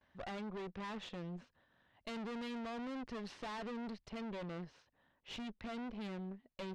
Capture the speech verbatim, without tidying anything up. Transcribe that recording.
angry passions, and in a moment of saddened tenderness she penned him a